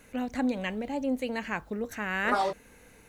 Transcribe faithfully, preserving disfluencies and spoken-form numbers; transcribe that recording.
เราทำอย่างนั้นไม่ได้จริงๆนะคะคุณลูกค้าเรา